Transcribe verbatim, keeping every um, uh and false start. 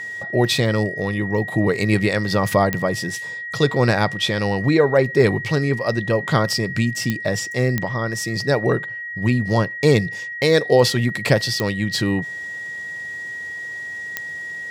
or channel on your Roku or any of your Amazon Fire devices. Click on the Apple channel, and we are right there with plenty of other dope content. B T S N, Behind the Scenes Network. We want in. And also, you can catch us on YouTube.